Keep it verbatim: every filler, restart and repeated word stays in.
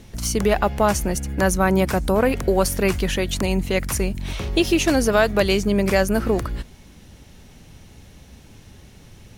в себе опасность, название которой – острые кишечные инфекции. Их еще называют болезнями грязных рук.